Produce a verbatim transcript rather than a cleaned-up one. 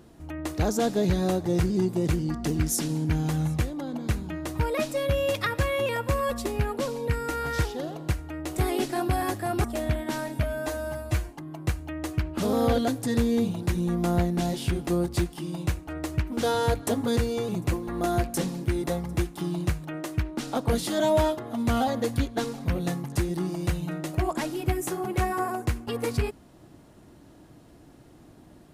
Ta zagaya gari gari ta yi suna. Kulatari a bar yabo ce gumna. Ta yi kama kama kirrado. Kulatari ni ma na shigo ciki. Ga tambari kun matan gidan biki. Akwai shirawa amma da kiɗan kulatari. Ko a gidan suna ita ce